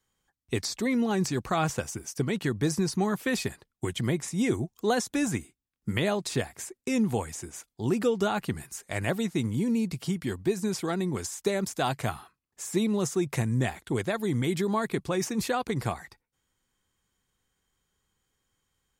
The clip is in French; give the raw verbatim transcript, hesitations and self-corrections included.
It streamlines your processes to make your business more efficient, which makes you less busy. Mail checks, invoices, legal documents, and everything you need to keep your business running with Stamps dot com. Seamlessly connect with every major marketplace and shopping cart.